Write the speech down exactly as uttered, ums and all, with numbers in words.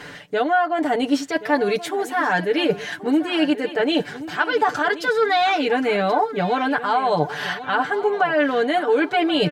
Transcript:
영어학원 다니기 시작한 우리 초사 아들이 뭉디 얘기 듣더니 답을 다 가르쳐주네 이러네요. 영어로는 아오, 아, 한국말로는 올빼미,